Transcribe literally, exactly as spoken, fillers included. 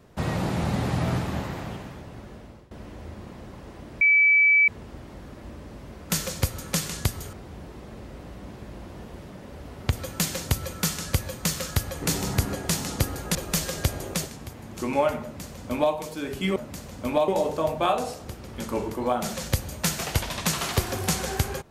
Good morning and welcome to the Giro and welcome to Town Palace in Copacabana.